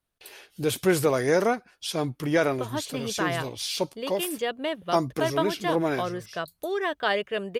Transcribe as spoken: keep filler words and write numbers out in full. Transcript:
Després de la guerra, s'ampliaren les instal·lacions del Sovkhoz amb presoners romanesos.